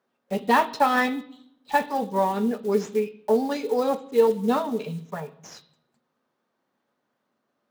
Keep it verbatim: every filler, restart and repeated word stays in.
At that time, Tetelbronn was the only oil field known in France.